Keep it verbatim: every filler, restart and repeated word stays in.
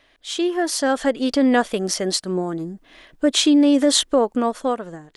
She herself had eaten nothing since the morning, but she neither spoke nor thought of that.